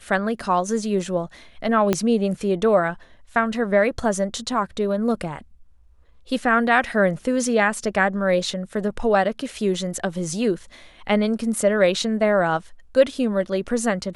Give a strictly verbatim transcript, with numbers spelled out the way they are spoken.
friendly calls as usual, and always meeting Theodora, found her very pleasant to talk to and look at. He found out her enthusiastic admiration for the poetic effusions of his youth, and in consideration thereof, good-humoredly presented